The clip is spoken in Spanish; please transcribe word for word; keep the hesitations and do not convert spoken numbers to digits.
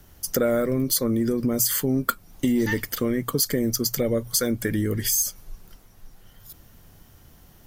Mostraron sonidos más funk y electrónicos que en sus trabajos anteriores.